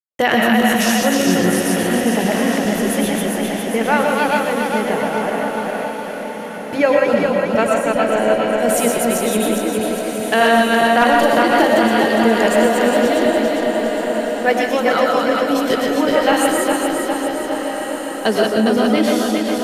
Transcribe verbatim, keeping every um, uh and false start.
der einfach verschwunden ist. Der war auf jeden Fall nicht mehr da. Wie auch immer. Was passiert ist mit ihm? Ähm, darunter liegt dann der Rest der Familie, weil die wurden auch nicht in Ruhe gelassen. Also immer noch nicht.